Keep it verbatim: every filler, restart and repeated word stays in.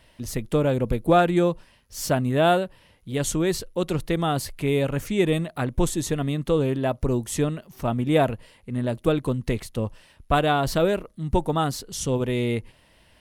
el sector agropecuario, sanidad y a su vez otros temas que refieren al posicionamiento de la producción familiar en el actual contexto. Para saber un poco más sobre